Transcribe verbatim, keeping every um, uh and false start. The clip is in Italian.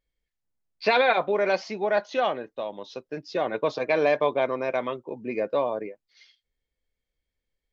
C'aveva pure l'assicurazione il Tomos, attenzione, cosa che all'epoca non era manco obbligatoria.